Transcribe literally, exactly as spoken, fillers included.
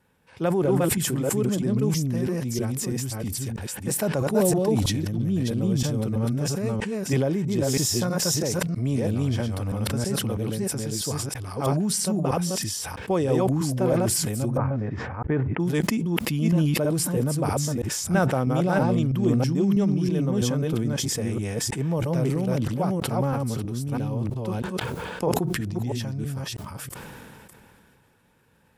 Lavora all'ufficio riforme del Ministero di Grazia e Giustizia. È stata coautrice nel millenovecentonovantasei della legge sessantasei millenovecentonovantasei sulla violenza sessuale. Augusta Babsis, poi Augusta Lagostena Babsis, per tutti Tini Lagostena Babsis, nata a Milano il due giugno millenovecentoventisei e morta a Roma il quattro marzo duemilaotto, poco più di dieci anni fa.